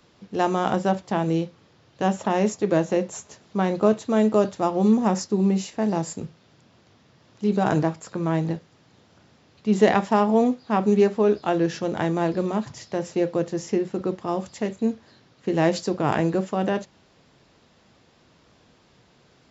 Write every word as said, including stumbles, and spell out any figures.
Lama Asabtani. Das heißt übersetzt, mein Gott, mein Gott, warum hast du mich verlassen? Liebe Andachtsgemeinde, diese Erfahrung haben wir wohl alle schon einmal gemacht, dass wir Gottes Hilfe gebraucht hätten, vielleicht sogar eingefordert.